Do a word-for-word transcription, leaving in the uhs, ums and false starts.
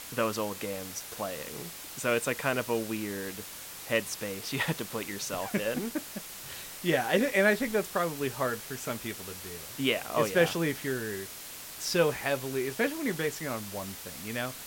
those old games playing. So it's like kind of a weird headspace you have to put yourself in. Yeah, I th- and I think that's probably hard for some people to do. Yeah, oh Especially yeah. if you're so heavily, especially when you're basing it on one thing, you know?